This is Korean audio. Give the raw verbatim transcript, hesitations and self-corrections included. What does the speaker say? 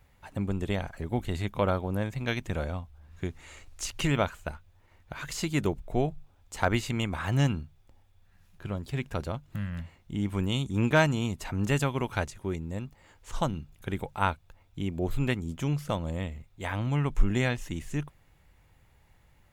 많은 분들이 알고 계실 거라고는 생각이 들어요. 그 지킬 박사, 학식이 높고 자비심이 많은 그런 캐릭터죠. 음. 이분이 인간이 잠재적으로 가지고 있는 선 그리고 악, 이 모순된 이중성을 약물로 분리할 수 있을